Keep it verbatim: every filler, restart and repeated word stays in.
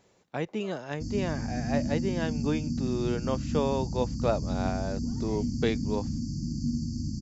I think I think I, I I think I'm going to North Shore Golf Club uh to play golf.